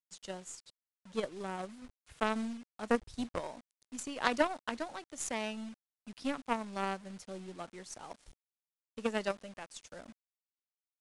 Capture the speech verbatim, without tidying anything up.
just get love from other people. You see, I don't I don't like the saying, you can't fall in love until you love yourself, because I don't think that's true.